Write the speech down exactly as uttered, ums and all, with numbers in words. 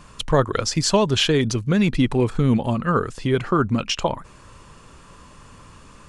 progress, he saw the shades of many people of whom on earth he had heard much talk.